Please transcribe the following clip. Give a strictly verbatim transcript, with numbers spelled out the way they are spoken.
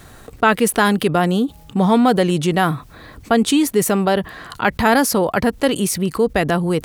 پاکستان کے بانی محمد علی جناح پنچیس دسمبر اٹھارہ سو اٹھتر عیسوی کو پیدا ہوئے